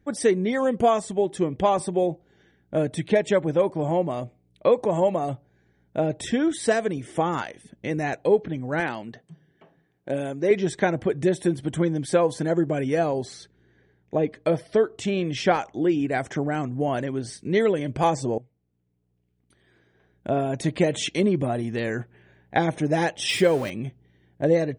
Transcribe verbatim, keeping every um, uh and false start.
would say near impossible to impossible uh, to catch up with Oklahoma. Oklahoma, uh, two seventy-five in that opening round. Uh, they just kind of put distance between themselves and everybody else, like a thirteen-shot lead after round one. It was nearly impossible uh, to catch anybody there after that showing. Uh, they had a